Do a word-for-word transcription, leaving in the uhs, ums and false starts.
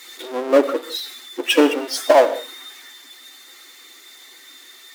and the locusts, the children's fall.